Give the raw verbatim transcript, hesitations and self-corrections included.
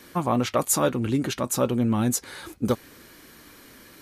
war eine Stadtzeitung, eine linke Stadtzeitung in Mainz. Und da